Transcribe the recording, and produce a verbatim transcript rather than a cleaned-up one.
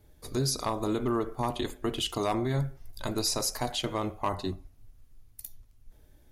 These are the Liberal Party of British Columbia and the Saskatchewan Party.